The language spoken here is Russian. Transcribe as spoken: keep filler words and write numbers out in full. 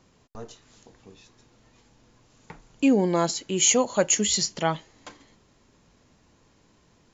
И у нас еще хочу сестра